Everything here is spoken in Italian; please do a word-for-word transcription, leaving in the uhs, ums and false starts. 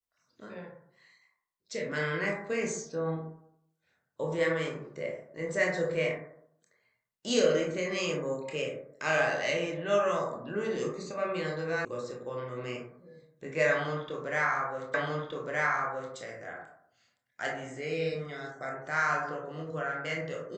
Sì. Cioè, ma non è questo, ovviamente, nel senso che io ritenevo che allora, eh, loro, lui, questo bambino doveva, secondo me, perché era molto bravo, era molto bravo, eccetera, a disegno e quant'altro, comunque un ambiente